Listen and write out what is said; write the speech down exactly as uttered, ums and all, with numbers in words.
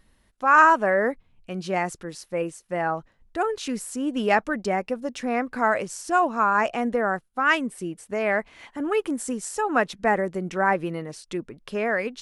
Father, and Jasper's face fell, don't you see the upper deck of the tram car is so high and there are fine seats there, and we can see so much better than driving in a stupid carriage.